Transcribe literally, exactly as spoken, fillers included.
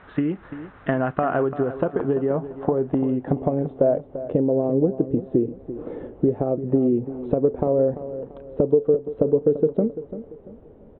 C, and I thought I would do a separate video for the components that came along with the P C. We have the CyberPower subwoofer, subwoofer system,